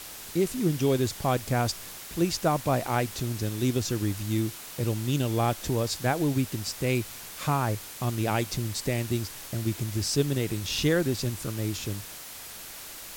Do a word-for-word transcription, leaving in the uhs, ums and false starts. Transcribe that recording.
If you enjoy this podcast, please stop by iTunes and leave us a review. It'll mean a lot to us. That way we can stay high on the iTunes standings and we can disseminate and share this information